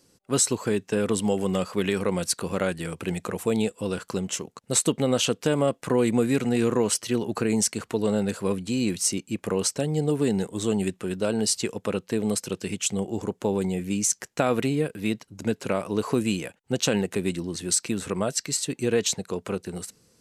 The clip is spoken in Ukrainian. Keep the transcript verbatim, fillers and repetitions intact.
Ви слухаєте розмову на хвилі Громадського радіо. При мікрофоні Олег Климчук. Наступна наша тема – про ймовірний розстріл українських полонених в Авдіївці і про останні новини у зоні відповідальності оперативно-стратегічного угруповання військ «Таврія» від Дмитра Лиховія, начальника відділу зв'язків з громадськістю і речника оперативно